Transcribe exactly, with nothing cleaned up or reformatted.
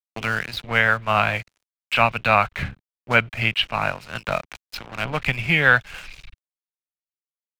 folder is where my JavaDoc web page files end up. So when I look in here,